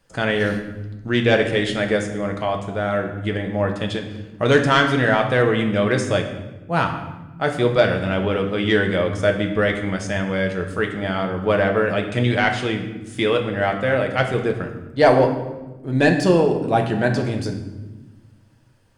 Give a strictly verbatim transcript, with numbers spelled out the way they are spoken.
kind of your rededication, I guess, if you want to call it to that, or giving it more attention. Are there times when you're out there where you notice, like, wow, I feel better than I would a, a year ago because I'd be breaking my sandwich or freaking out or whatever? Like, can you actually feel it when you're out there? Like, I feel different. Yeah, well, mental, like your mental game's a